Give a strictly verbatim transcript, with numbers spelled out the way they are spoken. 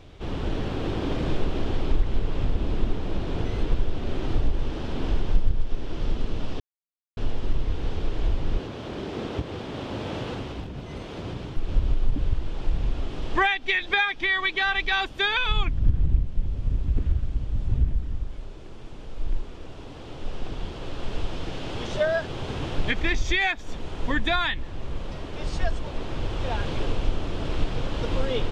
Brett, get back here, we gotta go soon! You sure? If this shifts, we're done. If this shifts, we'll get out of here. The Marine.